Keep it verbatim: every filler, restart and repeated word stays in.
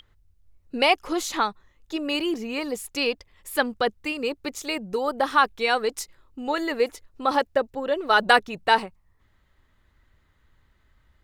ਮੈਂ ਖੁਸ਼ ਹਾਂ ਕੀ ਮੇਰੀ ਰੀਅਲ ਅਸਟੇਟ ਸੰਪੱਤੀ ਨੇ ਪਿਛਲੇ ਦੋ ਦਹਾਕੀਆਂ ਵਿੱਚ ਮੁੱਲ ਵਿੱਚ ਮਹੱਤਵਪੂਰਨ ਵਾਧਾ ਕੀਤਾ ਹੈ।